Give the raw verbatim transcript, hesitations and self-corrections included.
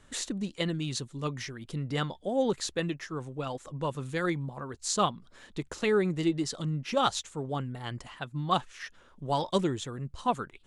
Most of the enemies of luxury condemn all expenditure of wealth above a very moderate sum, declaring that it is unjust for one man to have much while others are in poverty.